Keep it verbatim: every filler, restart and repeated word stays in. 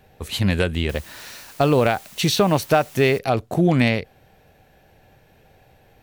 viene da dire. Allora, ci sono state alcune